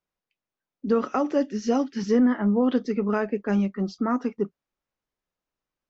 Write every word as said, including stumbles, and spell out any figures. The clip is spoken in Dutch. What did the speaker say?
Door altijd dezelfde zinnen en woorden te gebruiken kan je kunstmatig de